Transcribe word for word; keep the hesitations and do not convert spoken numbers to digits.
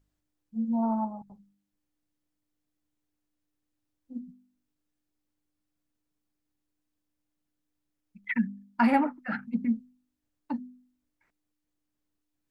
ああ、うん、謝った。